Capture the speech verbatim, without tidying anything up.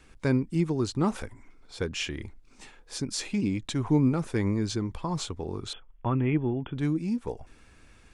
"Then evil is nothing," said she, "since he to whom nothing is impossible is unable to do evil."